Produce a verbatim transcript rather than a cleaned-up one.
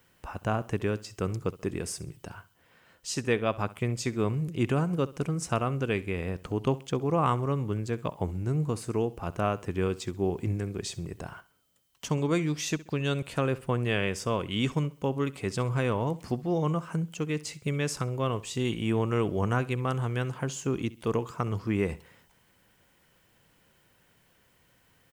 받아들여지던 것들이었습니다. 시대가 바뀐 지금 이러한 것들은 사람들에게 도덕적으로 아무런 문제가 없는 것으로 받아들여지고 있는 것입니다. 천구백육십구 년 캘리포니아에서 이혼법을 개정하여 부부 어느 한쪽의 책임에 상관없이 이혼을 원하기만 하면 할 수 있도록 한 후에